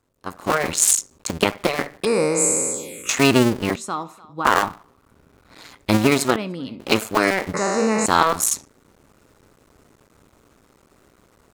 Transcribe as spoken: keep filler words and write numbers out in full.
of course, to get there is treating yourself well. And here's what I mean. If we're judging ourselves